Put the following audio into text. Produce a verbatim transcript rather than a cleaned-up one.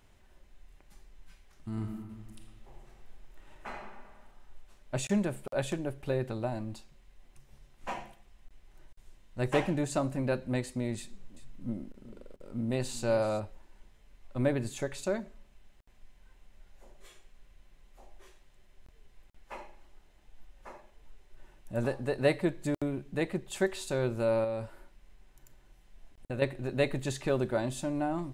Mm. I shouldn't have. I shouldn't have played the land. Like they can do something that makes me sh miss, uh, or maybe the trickster. Uh, they, they, they could do. They could trickster the. They they could just kill the grindstone now